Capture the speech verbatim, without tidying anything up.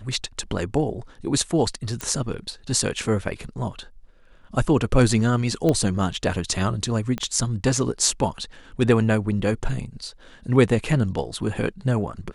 wished to play ball, it was forced into the suburbs to search for a vacant lot. I thought opposing armies also marched out of town until they reached some desolate spot where there were no window panes, and where their cannonballs would hurt no one but